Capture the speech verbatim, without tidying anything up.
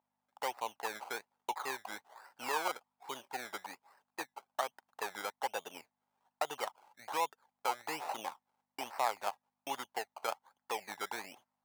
طوفان ꯑꯩꯈꯣꯏꯒꯤ lower ꯍꯨꯟꯄꯨꯡꯗꯒꯤ pick up ꯇꯧꯕꯤꯔꯛꯀꯗꯕꯅꯤ ꯑꯗꯨꯒ drop ꯇꯧꯗꯣꯏꯁꯤꯅ ꯏꯝꯐꯥꯜꯗ ꯎꯔꯤꯄꯣꯛꯇ ꯇꯧꯕꯤꯒꯗꯣꯏꯅꯤ